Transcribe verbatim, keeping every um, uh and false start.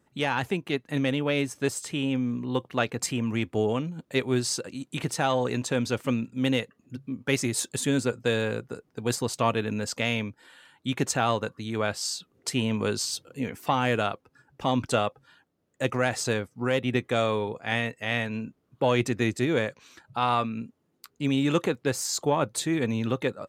Yeah, I think it, in many ways, this team looked like a team reborn. It was, you could tell in terms of from minute, basically as soon as the, the, the whistle started in this game, you could tell that the U S team was, you know, fired up, pumped up, aggressive, ready to go. And, and boy, did they do it. Um, I mean, you look at this squad too, and you look at